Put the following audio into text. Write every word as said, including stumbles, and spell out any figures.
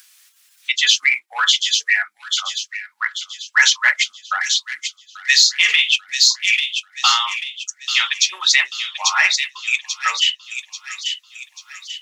it just reinforces, just reinforces, just reinforces, just resurrection of Christ. This image, this image, um, you know, the tomb was empty. Why? Believers approached.